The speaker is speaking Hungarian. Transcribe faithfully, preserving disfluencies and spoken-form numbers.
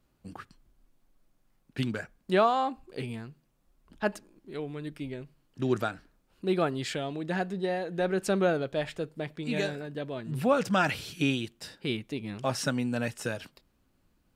Pingbe. Ja, igen. Hát jó, mondjuk igen. Durván. Még annyi sem amúgy, de hát ugye Debrecenből eleve Pestet megpingelni nagyjából annyi. Volt már hét. Hét, igen. Azt hiszem minden egyszer.